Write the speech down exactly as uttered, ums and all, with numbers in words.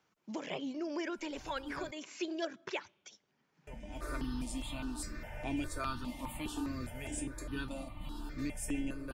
Vorrei il numero telefonico del signor Piatti. Musicians, amateurs and professionals mixing together, mixing and